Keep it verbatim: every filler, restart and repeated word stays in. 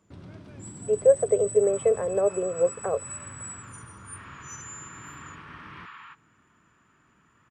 Details of the implementation are now being worked out.